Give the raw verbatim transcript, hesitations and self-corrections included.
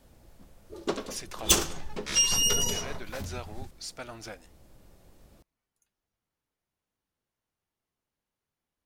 Ces travaux suscitent l'intérêt de Lazzaro Spallanzani.